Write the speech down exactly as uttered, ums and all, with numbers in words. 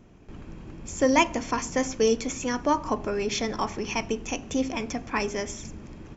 Select The fastest Way to Singapore Corporation of Rehabilitative Enterprises